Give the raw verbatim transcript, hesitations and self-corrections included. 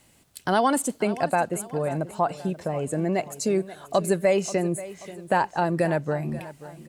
And I want us to think about this boy and the part he plays and the next two observations that I'm going to bring.